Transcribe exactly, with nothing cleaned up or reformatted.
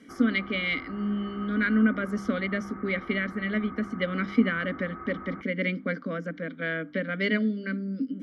persone che non hanno una base solida su cui affidarsi nella vita si devono affidare per, per, per credere in qualcosa, per, per avere un,